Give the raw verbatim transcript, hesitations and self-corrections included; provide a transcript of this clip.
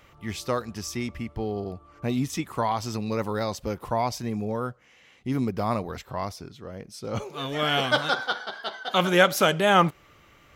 you're starting to see people, you see crosses and whatever else, but a cross anymore, even Madonna wears crosses, right? So, oh, wow. Of the upside down.